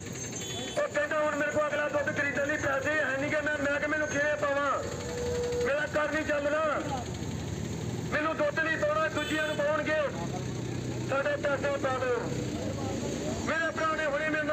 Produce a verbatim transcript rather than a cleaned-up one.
ਉਹ ਕਹਿੰਦਾ ਹੁਣ ਮੇਰੇ ਕੋਲ ਅਗਲਾ ਦੁੱਧ ਖਰੀਦਣ ਲਈ ਪੈਸੇ ਹੈ ਨਹੀਂ ਕਿ ਮੈਂ ਮੈਂ ਕਿ ਮੈਨੂੰ ਕਿਵੇਂ ਪਾਵਾਂ, ਮੇਰਾ ਘਰ ਨਹੀਂ ਚੱਲਣਾ, ਮੈਨੂੰ ਦੁੱਧ ਨਹੀਂ ਪਾਉਣਾ, ਦੂਜਿਆਂ ਨੂੰ ਪਾਉਣਗੇ, ਸਾਡੇ ਪੈਸੇ ਪਾ ਦਿਓ। ਮੇਰੇ ਭਰਾ ਨੇ ਹੁਣੇ ਮੇਰੇ